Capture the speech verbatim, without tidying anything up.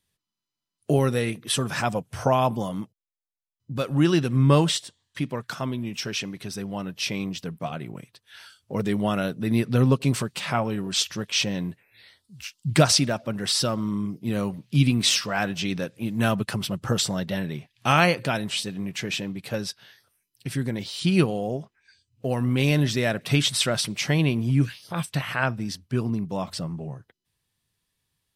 or they sort of have a problem. But really the most people are coming to nutrition because they want to change their body weight, or they want to, they need, they're looking for calorie restriction, gussied up under some, you know, eating strategy that now becomes my personal identity. I got interested in nutrition because if you're going to heal or manage the adaptation stress from training, you have to have these building blocks on board.